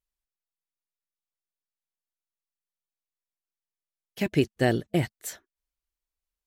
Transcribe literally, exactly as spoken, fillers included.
Kapitel ett.